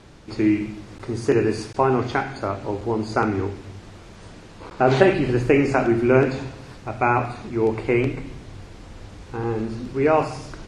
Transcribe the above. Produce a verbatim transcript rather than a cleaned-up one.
to consider this final chapter of First Samuel. Um, thank you for the things that we've learned about your king, and we ask